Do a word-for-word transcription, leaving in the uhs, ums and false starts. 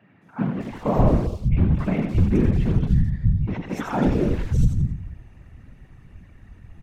and the fall in flaming virtues is the highest.